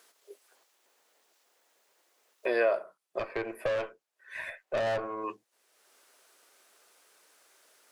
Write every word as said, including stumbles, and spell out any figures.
Ja, auf jeden Fall. Ähm,